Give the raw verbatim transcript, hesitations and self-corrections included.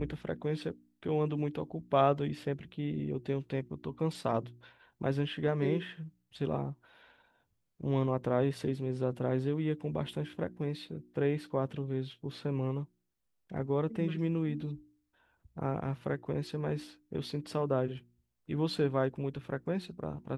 muita frequência porque eu ando muito ocupado e sempre que eu tenho tempo eu tô cansado. Mas Sim. antigamente, sei lá, um ano atrás, seis meses atrás, eu ia com bastante frequência, três, quatro vezes por semana. Agora tem diminuído a, a frequência, mas eu sinto saudade. E você vai com muita frequência para